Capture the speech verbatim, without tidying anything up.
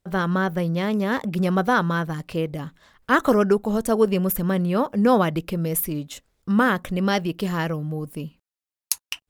thaa ma thaa inyanya nginya mathaa ma thaa kenda. Akorwo ndũkũhota gũthiĩ mũcemanio, no wandĩke message. Mark nĩ mathiĩ kĩharo ũmũthĩ.